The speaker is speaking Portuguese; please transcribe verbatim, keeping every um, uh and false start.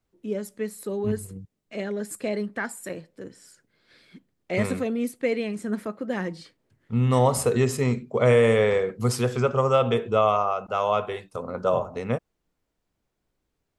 e as pessoas, Uhum. elas querem estar certas. Essa foi Sim. a minha experiência na faculdade. Nossa, e assim, é, você já fez a prova da, B- da, da O A B, então, né? Da ordem, né?